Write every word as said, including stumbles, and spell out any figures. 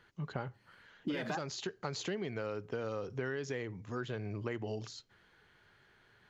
Okay. Yeah, because yeah, on st- on streaming the the there is a version labeled